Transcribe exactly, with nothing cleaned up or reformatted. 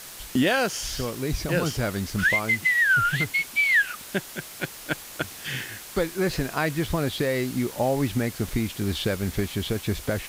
Yes. So at least someone's yes. having some fun. But listen, I just want to say you always make the Feast of the Seven Fish such a special